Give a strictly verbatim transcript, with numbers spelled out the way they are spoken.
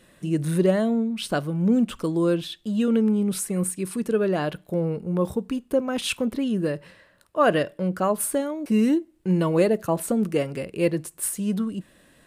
Dia de verão, estava muito calor e eu, na minha inocência, fui trabalhar com uma roupita mais descontraída. Ora, um calção que não era calção de ganga, era de tecido e